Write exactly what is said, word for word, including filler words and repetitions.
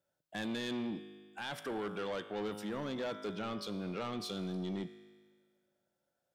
And then afterward, they're like, well, if you only got the Johnson and Johnson, then you need